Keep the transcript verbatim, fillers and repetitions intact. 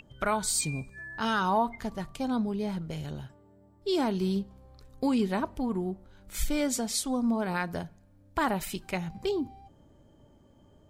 próximo à oca daquela mulher bela. E ali o Irapuru fez a sua morada para ficar bem